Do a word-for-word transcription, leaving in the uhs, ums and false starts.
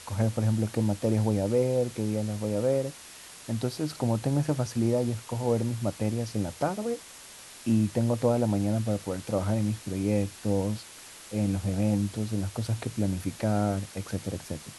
escoger, por ejemplo, qué materias voy a ver, qué días las voy a ver. Entonces, como tengo esa facilidad, yo escojo ver mis materias en la tarde y tengo toda la mañana para poder trabajar en mis proyectos, en los eventos, en las cosas que planificar, etcétera, etcétera.